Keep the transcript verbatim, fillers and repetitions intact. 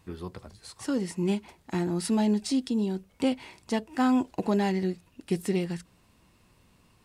るぞって感じですか？そうですね。あのお住まいの地域によって若干行われる月齢が